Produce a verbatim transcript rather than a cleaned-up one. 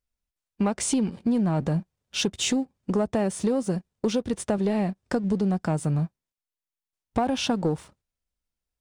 «Максим, не надо», — шепчу, глотая слезы, уже представляя, как буду наказана. Пара шагов.